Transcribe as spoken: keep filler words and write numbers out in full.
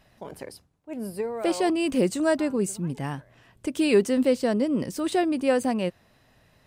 패션이 대중화되고 있습니다. 특히 요즘 패션은 소셜미디어 상에